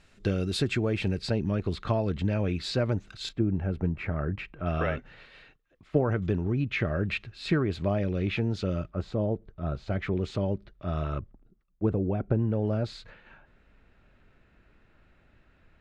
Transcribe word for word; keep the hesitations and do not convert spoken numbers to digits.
uh, the situation at Saint Michael's College. Now a seventh student has been charged. Uh, right. Four have been recharged. Serious violations, uh, assault, uh, sexual assault uh, with a weapon, no less.